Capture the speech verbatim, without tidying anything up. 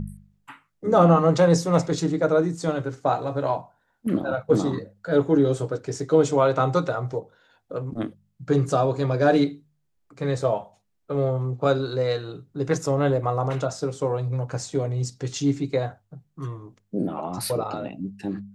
No, no, non c'è nessuna specifica tradizione per farla, però era No, così, no. ero curioso perché siccome ci vuole tanto tempo, ehm, Mm. pensavo che magari, che ne so, um, quelle- le persone le, ma la mangiassero solo in occasioni specifiche, mm, No, particolari. assolutamente.